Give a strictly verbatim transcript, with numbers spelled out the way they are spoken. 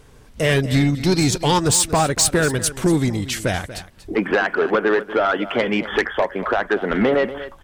And you do these on-the-spot experiments proving each fact. Exactly. Whether it's uh, you can't eat six saltine crackers in a minute,